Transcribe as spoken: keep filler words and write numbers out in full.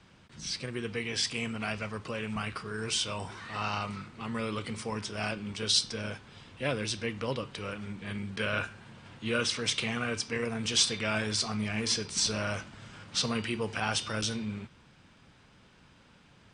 It's going to be the biggest game that I've ever played in my career, so um, I'm really looking forward to that. And just, uh, yeah, there's a big build-up to it. And, and uh, U S versus Canada, it's bigger than just the guys on the ice. It's uh, so many people, past, present, and